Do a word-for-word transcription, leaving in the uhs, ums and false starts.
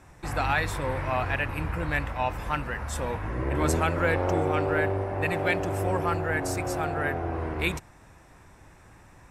The I S O uh, at an increment of one hundred. So it was one hundred, two hundred, then it went to four hundred, six hundred, eight hundred.